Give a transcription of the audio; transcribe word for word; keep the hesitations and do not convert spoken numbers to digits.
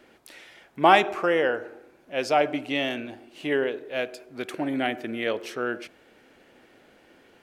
My prayer as I begin here at the twenty-ninth and Yale Church